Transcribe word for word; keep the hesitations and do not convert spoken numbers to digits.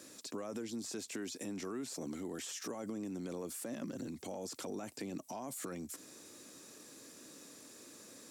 brothers and sisters in Jerusalem who are struggling in the middle of famine, and Paul's collecting an offering.